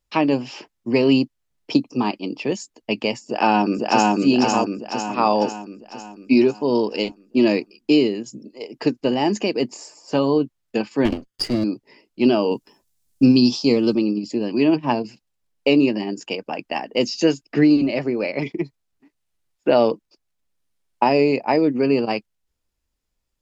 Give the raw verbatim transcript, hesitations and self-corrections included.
kind of really piqued my interest, I guess, um, just um, seeing um, just how um, just beautiful it, you know, is, because the landscape, it's so different to, you know, me here living in New Zealand. We don't have any landscape like that. It's just green everywhere. So I I would really like